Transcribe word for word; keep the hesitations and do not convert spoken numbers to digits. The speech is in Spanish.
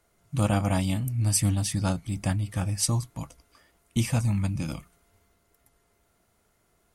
Dora Bryan nació en la ciudad británica de Southport, hija de un vendedor.